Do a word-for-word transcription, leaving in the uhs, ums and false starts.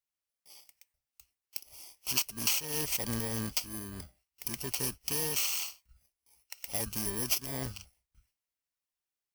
This I'm going to duplicate this, hide the original,